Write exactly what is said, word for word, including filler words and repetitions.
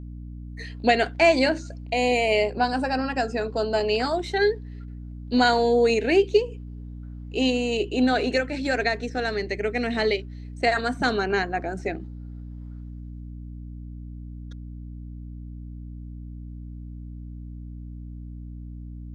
Bueno, ellos eh, van a sacar una canción con Danny Ocean, Mau y Ricky, y, y no, y creo que es Yorga aquí solamente, creo que no es Ale. Se llama Samaná la canción.